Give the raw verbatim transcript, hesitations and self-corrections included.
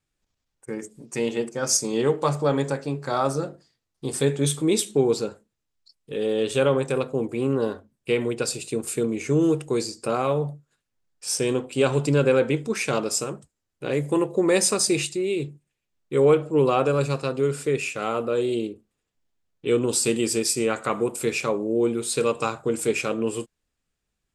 Tem, tem gente que é assim. Eu, particularmente aqui em casa, enfrento isso com minha esposa. É, geralmente ela combina, quer muito assistir um filme junto, coisa e tal, sendo que a rotina dela é bem puxada, sabe? Aí quando começa a assistir, eu olho pro lado, ela já tá de olho fechado, aí eu não sei dizer se acabou de fechar o olho, se ela tava com ele fechado nos últimos.